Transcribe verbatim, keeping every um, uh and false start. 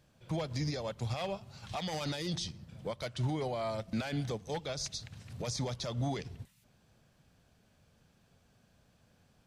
Hatua dhidi ya watu hawa ama wananchi wakati huo wa ninth of August wasiwachague.